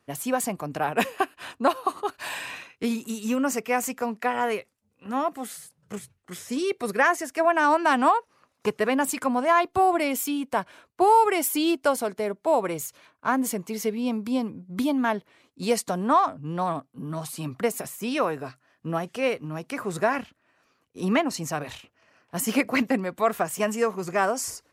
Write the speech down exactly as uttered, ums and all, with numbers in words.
Y así vas a encontrar, ¿no? Y, y, y uno se queda así con cara de, no, pues, pues, pues sí, pues gracias, qué buena onda, ¿no? Que te ven así como de, ay, pobrecita, pobrecito soltero, pobres. Han de sentirse bien, bien, bien mal. Y esto no, no, no siempre es así, oiga. No hay que, no hay que juzgar. Y menos sin saber. Así que cuéntenme, porfa, si han sido juzgados